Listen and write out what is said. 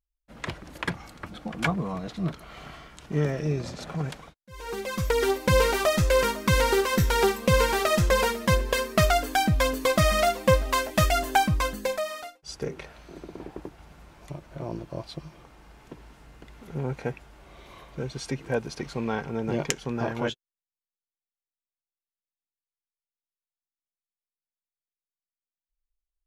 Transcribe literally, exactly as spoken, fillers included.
It's quite rubberised, isn't it? Yeah, it is. It's quite... Stick. Might go on the bottom. Oh, okay. There's a sticky pad that sticks on that, and then that yep. clips on there. And